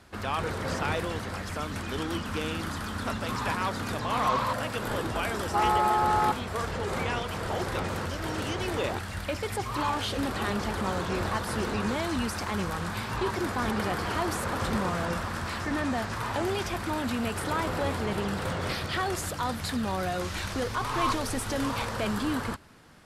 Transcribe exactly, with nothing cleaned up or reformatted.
My daughter's recitals and my son's Little League games. Thanks to House of Tomorrow, I can play wireless head-to-head three D virtual reality poker literally anywhere. If it's a flash-in-the-pan technology of absolutely no use to anyone, you can find it at House of Tomorrow. Remember, only technology makes life worth living. House of Tomorrow. We'll upgrade your system, then you can...